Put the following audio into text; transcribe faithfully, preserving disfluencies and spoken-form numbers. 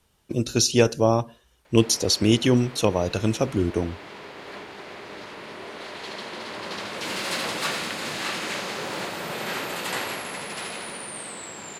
interessiert war, nutzt das Medium zur weiteren Verblödung.